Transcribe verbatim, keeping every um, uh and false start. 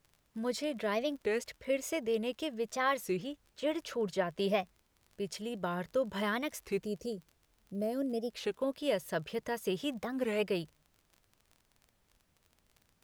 मुझे driving test फिर से देने के विचार से ही चिढ़ छूट जाती है। पिछली बार तो भयानक स्थिति थी। मैं उन निरीक्षकों की असभ्यता से ही दंग रह गई।